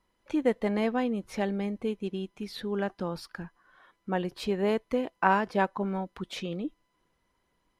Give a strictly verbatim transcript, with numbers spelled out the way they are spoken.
Rieti deteneva inizialmente i diritti sulla Tosca, ma li cedette a Giacomo Puccini.